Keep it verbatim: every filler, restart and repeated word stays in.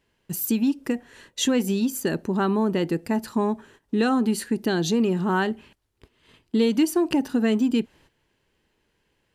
civiques choisissent pour un mandat de quatre ans lors du scrutin général les deux cent quatre-vingt-dix députés